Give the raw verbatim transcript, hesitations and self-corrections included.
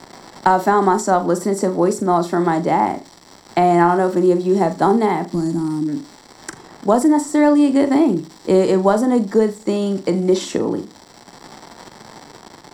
I found myself listening to voicemails from my dad. And I don't know if any of you have done that, but um, wasn't necessarily a good thing. It, it wasn't a good thing initially.